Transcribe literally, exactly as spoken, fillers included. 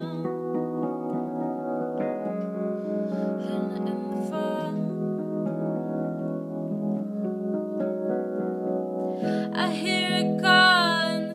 I hear